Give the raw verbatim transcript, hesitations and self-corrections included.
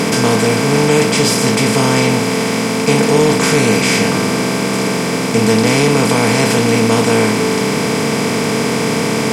Mother, who nurtures the divine in all creation, in the name of our Heavenly Mother,